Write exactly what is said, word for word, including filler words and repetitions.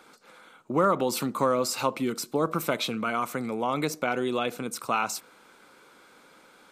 Wearables from Coros help you explore perfection by offering the longest battery life in its class.